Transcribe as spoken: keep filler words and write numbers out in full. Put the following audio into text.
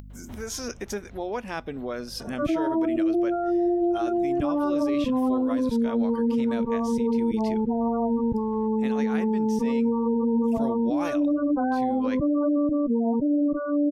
this is it's a well. What happened was, and I'm sure everybody knows, but uh, the novelization for Rise of Skywalker came out at C two E two, and like I had been saying for a while to like